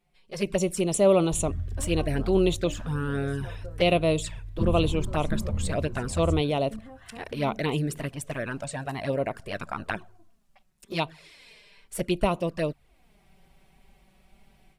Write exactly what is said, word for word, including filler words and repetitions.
Ja sitten sit siinä seulonnassa, siinä tehdään tunnistus, ää, terveys, turvallisuustarkastuksia, otetaan sormenjäljet ja nämä ihmiset rekisteröidään tosiaan tänne Eurodac-tietokantaan. Ja se pitää toteuttaa